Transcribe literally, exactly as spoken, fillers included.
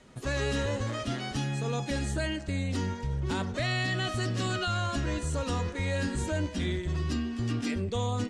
Solo pienso en ti, apenas en tu nombre y solo pienso en ti. En donde